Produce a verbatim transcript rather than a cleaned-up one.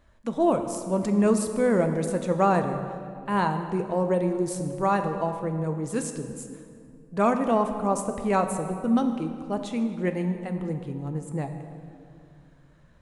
The horse, wanting no spur under such a rider, and the already loosened bridle offering no resistance, darted off across the piazza with the monkey clutching, grinning, and blinking on his neck.